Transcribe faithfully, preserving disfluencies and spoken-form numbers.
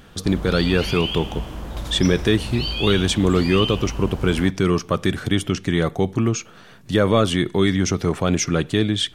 Στην Υπεραγία Θεοτόκο. Συμμετέχει ο εδεσιμολογιότατος πρωτοπρεσβύτερος πατήρ Χρήστος Κυριακόπουλος, διαβάζει ο ίδιος ο Θεοφάνης Σουλακέλης